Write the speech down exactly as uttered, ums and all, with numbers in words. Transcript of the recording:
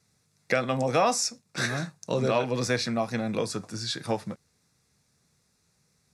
Gebt nochmal Gas. Mhm. Oder und alle, die das erst im Nachhinein hören, das ist, ich hoffe,